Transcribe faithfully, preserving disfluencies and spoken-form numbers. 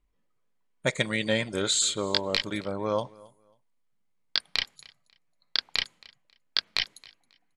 I can rename this, so I believe I will.